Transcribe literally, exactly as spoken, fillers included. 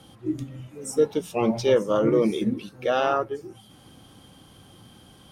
Cette frontière wallonne et picarde